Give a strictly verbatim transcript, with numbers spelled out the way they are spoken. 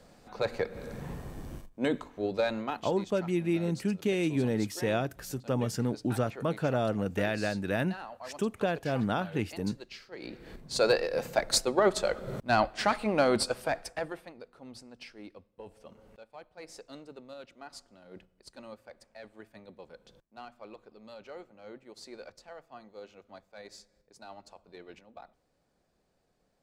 Avrupa Birliği'nin Türkiye'ye yönelik seyahat kısıtlamasını uzatma kararını değerlendiren Stuttgarter Nachrichten,